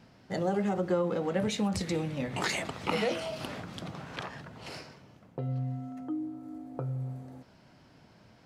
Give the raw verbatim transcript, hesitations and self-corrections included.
and let her have a go at whatever she wants to do in here. Okay. Okay?